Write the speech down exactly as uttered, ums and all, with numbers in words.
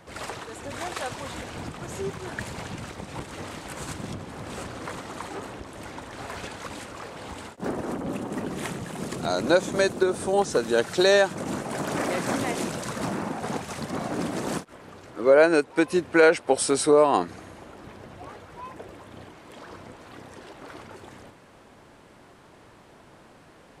Ça serait bien que ça approche le plus possible. À neuf mètres de fond, ça devient clair. Voilà notre petite plage pour ce soir.